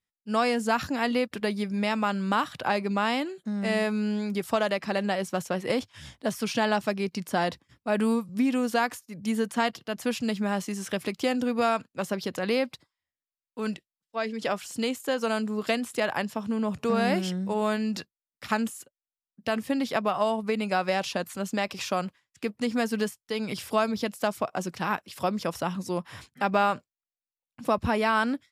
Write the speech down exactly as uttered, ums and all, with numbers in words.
neue Sachen erlebt oder je mehr man macht allgemein, mhm. ähm, je voller der Kalender ist, was weiß ich, desto schneller vergeht die Zeit. Weil du, wie du sagst, diese Zeit dazwischen nicht mehr hast, dieses Reflektieren drüber, was habe ich jetzt erlebt und freue ich mich aufs Nächste, sondern du rennst ja einfach nur noch durch mhm. und kannst dann, finde ich, aber auch weniger wertschätzen. Das merke ich schon. Es gibt nicht mehr so das Ding, ich freue mich jetzt davor, also klar, ich freue mich auf Sachen so, aber vor ein paar Jahren